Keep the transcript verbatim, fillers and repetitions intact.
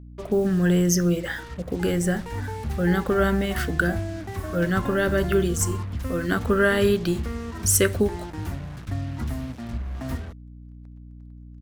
ku mmula eziwera okugeza olunaku lwa meefuga, olunaku lw'abajulizi, olunaku lwa Idi, Ssekukkulu